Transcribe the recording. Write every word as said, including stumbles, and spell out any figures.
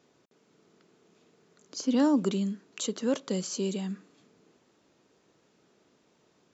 сериал грин четвертая серия